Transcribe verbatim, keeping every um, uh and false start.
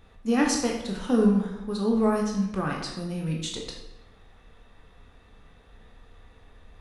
The aspect of home was all right and bright when they reached it.